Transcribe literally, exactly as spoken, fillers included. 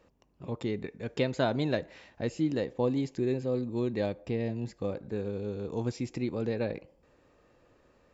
Okay, the, the camps ah. I mean like I see like poly students all go their camps got the overseas trip all that right.